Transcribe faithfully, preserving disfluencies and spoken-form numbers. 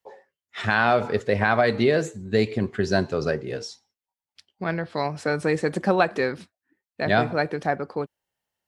have, if they have ideas, they can present those ideas. Wonderful. So it's like I said, it's a collective, definitely yeah. a collective type of culture.